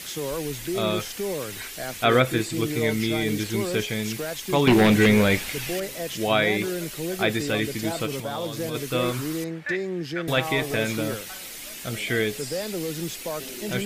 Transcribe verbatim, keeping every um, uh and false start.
was being uh, restored after Aref is looking at me in the Zoom session, probably wondering like why I decided to do such a long, but um, I like it, and uh, I'm sure it's. I'm